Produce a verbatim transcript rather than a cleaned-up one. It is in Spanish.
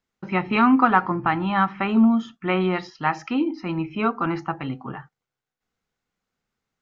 La asociación con la compañía Famous Players-Lasky se inició con esta película.